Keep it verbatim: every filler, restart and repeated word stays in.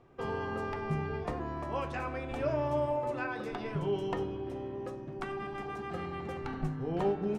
Oh, Jamini, oh, la ye ye oh. Oh, boom